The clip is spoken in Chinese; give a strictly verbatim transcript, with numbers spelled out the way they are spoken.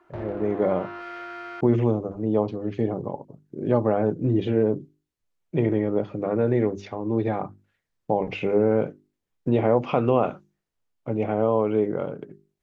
还有那个恢复的能力要求是非常高的，要不然你是那个那个的很难在那种强度下保持，你还要判断啊，你还要这个